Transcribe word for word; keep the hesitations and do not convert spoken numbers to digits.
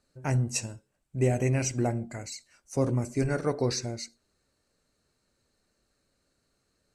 Ancha, de arenas blancas, formaciones rocosas.